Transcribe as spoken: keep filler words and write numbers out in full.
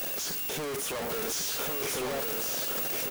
Keith Roberts, Keith Roberts.